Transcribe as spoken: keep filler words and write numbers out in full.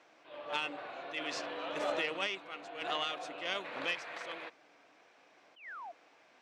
And there was the, the away fans weren't allowed to go. And basically, some